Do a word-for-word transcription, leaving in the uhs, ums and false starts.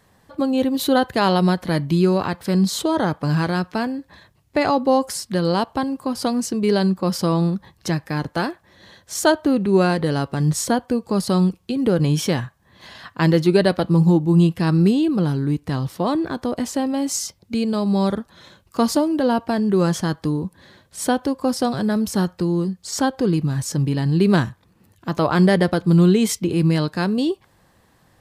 Mengirim surat ke alamat Radio Advent Suara Pengharapan, P O Box delapan nol sembilan nol Jakarta satu dua delapan satu nol Indonesia. Anda juga dapat menghubungi kami melalui telepon atau S M S di nomor nol delapan dua satu satu nol enam satu satu lima sembilan lima. Atau Anda dapat menulis di email kami